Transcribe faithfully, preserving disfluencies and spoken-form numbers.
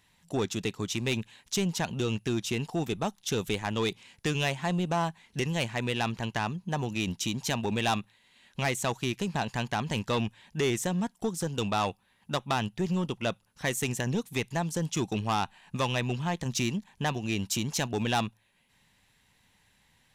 của Chủ tịch Hồ Chí Minh trên chặng đường từ chiến khu Việt Bắc trở về Hà Nội từ ngày hai mươi ba đến ngày hai mươi lăm tháng tám năm một nghìn chín trăm bốn mươi lăm. Ngay sau khi cách mạng tháng tám thành công để ra mắt quốc dân đồng bào, đọc bản tuyên ngôn độc lập khai sinh ra nước Việt Nam Dân Chủ Cộng Hòa vào ngày hai tháng chín năm một nghìn chín trăm bốn mươi lăm.